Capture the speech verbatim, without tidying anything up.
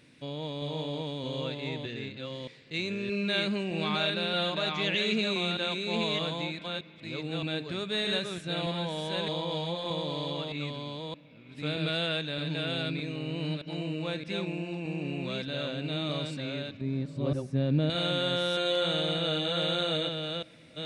إنه على رجعه لقادر يوم تبلى السرائر فما لنا من قوة ولا ناصر والسماء